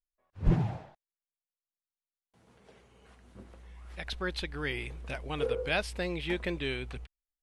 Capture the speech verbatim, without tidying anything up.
Experts agree that one of the best things you can do to